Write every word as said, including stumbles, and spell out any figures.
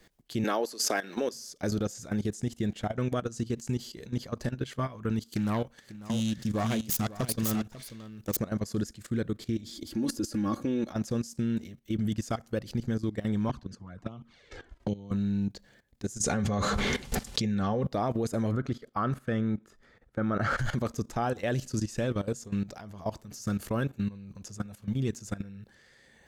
genauso sein muss. Also dass es eigentlich jetzt nicht die Entscheidung war, dass ich jetzt nicht, nicht authentisch war oder nicht genau, genau die, die Wahrheit die gesagt habe, sondern, sondern dass man einfach so das Gefühl hat, okay, ich, ich muss das so machen, ansonsten eben wie gesagt, werde ich nicht mehr so gern gemacht und so weiter. Und das ist einfach genau da, wo es einfach wirklich anfängt, wenn man einfach total ehrlich zu sich selber ist und einfach auch dann zu seinen Freunden und, und zu seiner Familie, zu seinen